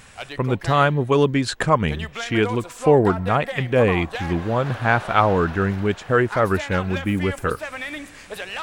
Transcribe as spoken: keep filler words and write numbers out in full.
From the time of Willoughby's coming, she had looked forward night and day to the one half hour during which Harry Faversham would be with her.